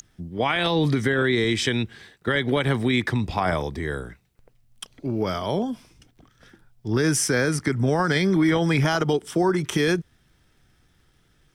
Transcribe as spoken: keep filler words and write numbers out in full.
wild variation. Greg, what have we compiled here? Well, Liz says, good morning. We only had about forty kids.